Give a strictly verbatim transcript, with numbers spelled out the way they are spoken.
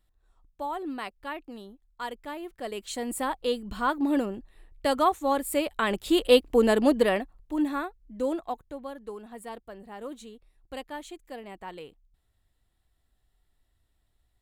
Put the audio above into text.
Paul McCartney archive कलेक्शनचा एक भाग म्हणून टग ऑफ वॉरचे आणखी एक पुनर्मुद्रण पुन्हा दोन ऑक्टोबर दोन हजार पंधरा रोजी प्रकाशित करण्यात आले.